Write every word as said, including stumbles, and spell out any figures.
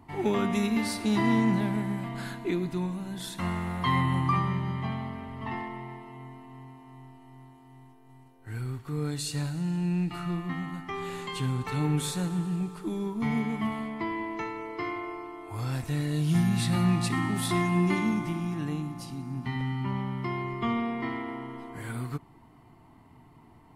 我的心儿有多少？如果想哭就同声哭，我的衣裳就是你的泪浸。